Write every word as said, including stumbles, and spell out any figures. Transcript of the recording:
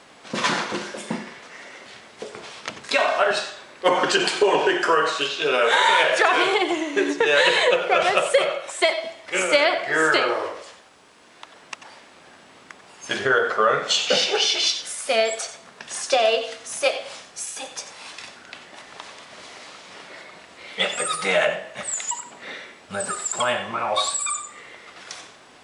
Yo, others. Oh, it just totally crushed the shit out of it. Drop it. It's dead. Drop it. Sit. Sit. Good sit. Girl. Stay. Did you hear it crunch? Shh, shh, shh. Sit. Stay. Sit. Sit. Yep, it's dead. Unless it's playing mouse.